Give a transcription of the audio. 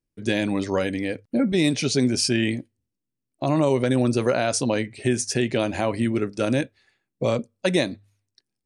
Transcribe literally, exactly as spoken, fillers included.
Dan was writing it. It would be interesting to see. I don't know if anyone's ever asked him like his take on how he would have done it. But again,